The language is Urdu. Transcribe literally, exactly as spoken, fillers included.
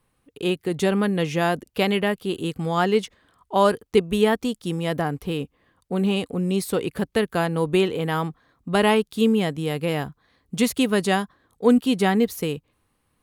ایک جرمن نژاد کینیڈا کے ایک معالج اور طبیاتی کیمیاء دان تھے انہیں انیس سو اکہتر کا نوبل انعام برائے کیمیاء دیا گیا جس کی وجہ ان کی جانب سے